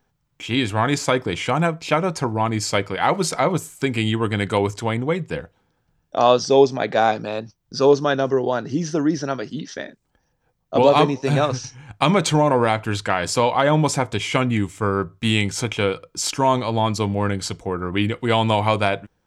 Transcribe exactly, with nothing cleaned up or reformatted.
Jeez, Ronnie Cycli. Shout out, shout out to Ronnie Cycli. I was I was thinking you were going to go with Dwayne Wade there. Oh, Zoe's my guy, man. Zoe's my number one. He's the reason I'm a Heat fan. Above well, anything else. I'm a Toronto Raptors guy, so I almost have to shun you for being such a strong Alonzo Mourning supporter. We we all know how that